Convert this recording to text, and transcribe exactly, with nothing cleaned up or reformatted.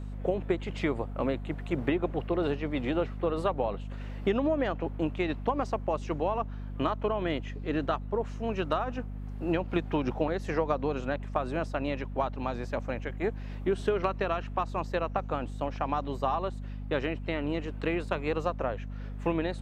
competitiva, é uma equipe que briga por todas as divididas, por todas as bolas. E no momento em que ele toma essa posse de bola, naturalmente ele dá profundidade em amplitude com esses jogadores, né, que faziam essa linha de quatro mais esse à frente aqui, e os seus laterais passam a ser atacantes, são chamados alas, e a gente tem a linha de três zagueiros atrás. O Fluminense